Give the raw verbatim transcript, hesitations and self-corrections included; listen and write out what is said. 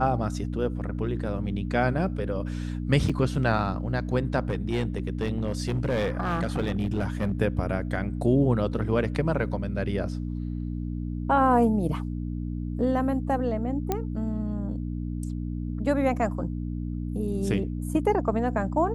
Bahamas y estuve por República Dominicana, pero México es una, una cuenta pendiente que tengo. Siempre ah. acá suelen ir la gente para Cancún o otros lugares. ¿Qué me recomendarías? Ay, mira, lamentablemente, mmm, yo vivía en Cancún y sí. sí te recomiendo Cancún.